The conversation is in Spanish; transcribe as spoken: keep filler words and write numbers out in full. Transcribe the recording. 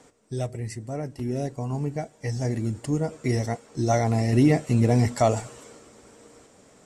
La principal actividad económica es la agricultura y la ganadería en gran escala.